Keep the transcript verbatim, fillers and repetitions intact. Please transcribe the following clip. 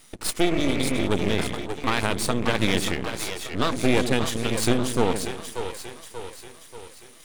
Extremely easy with me. I had some daddy issues, not the attention and soon thoughts.